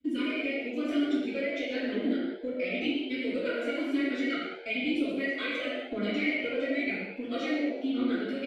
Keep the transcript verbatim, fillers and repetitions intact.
जाऊ दे ते खूप असं चित्रीकरण क्षेत्रात नव्हतं ना, पण एडिटिंग हे फोटो काढायचे जाय कशें ना एडिटिंग सॉफ्टवेअर आयज काल कोणाच्या लॅपटॉपाचेर मेळटा, पूण अशें न्हू की हांव नातूंतल्यो